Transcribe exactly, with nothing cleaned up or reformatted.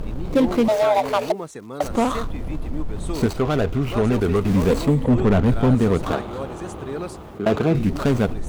Quel président Uma semana, cento e vinte mil pessoas. Ce sera la douze journée de mobilisation contre la réforme des retraites. La grève du treize avril